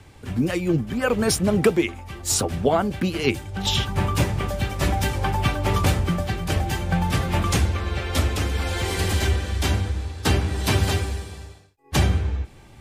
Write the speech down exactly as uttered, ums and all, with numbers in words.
ngayong Biyernes ng gabi sa one P H.